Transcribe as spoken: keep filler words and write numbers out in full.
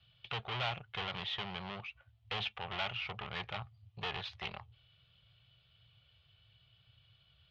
especular que la misión de Mus es poblar su planeta de destino.